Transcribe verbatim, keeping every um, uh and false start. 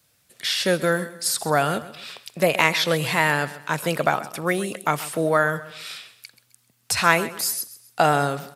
sugar scrub. They actually have, I think, about three or four types of